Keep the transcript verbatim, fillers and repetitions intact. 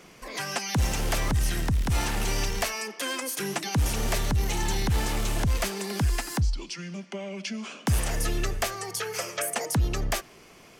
Still dream about you. Still dream about you. Still dream about